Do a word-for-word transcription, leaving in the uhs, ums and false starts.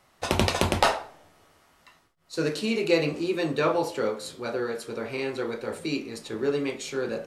So the key to getting even double strokes, whether it's with our hands or with our feet, is to really make sure that